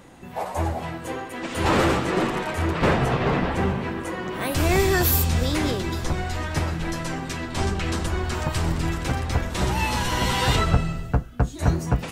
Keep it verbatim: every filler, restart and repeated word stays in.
I hear her swinging.